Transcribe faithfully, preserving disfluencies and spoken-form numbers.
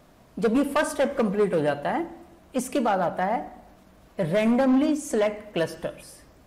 जब ये first step complete हो जाता है, इसके बाद आता है रैंडमली सिलेक्ट क्लस्टर्स।